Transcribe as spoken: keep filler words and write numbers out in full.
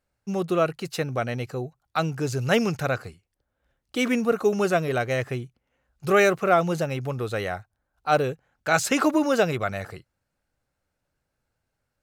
मडुलार kitchen बानायनायखौ आं गोजोन्नाय मोनथाराखै। केबिनफोरखौ मोजाङै लागायाखै, ड्रयारफोरा मोजाङै बन्द जाया, आरो गासैखौबो मोजाङै बानायाखै।